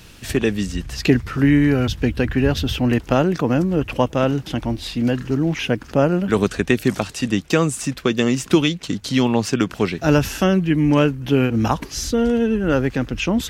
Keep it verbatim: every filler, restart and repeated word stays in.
Il fait la visite. Ce qui est le plus euh, spectaculaire, ce sont les pales quand même. Trois pales, cinquante-six mètres de long chaque pale. Le retraité fait partie des quinze citoyens historiques qui ont lancé le projet. À la fin du mois de mars, euh, avec un peu de chance,